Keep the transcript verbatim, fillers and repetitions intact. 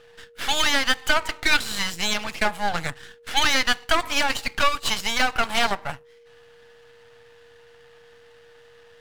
Voel jij dat dat de cursus is die je moet gaan volgen? Voel jij dat dat de juiste coach is die jou kan helpen?